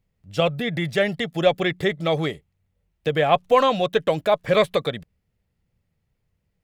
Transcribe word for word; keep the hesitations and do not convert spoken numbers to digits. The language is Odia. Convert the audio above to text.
ଯଦି ଡିଜାଇନ୍‌ଟି ପୂରାପୂରି ଠିକ୍ ନହୁଏ, ତେବେ ଆପଣ ମୋତେ ଟଙ୍କା ଫେରସ୍ତ କରିବେ।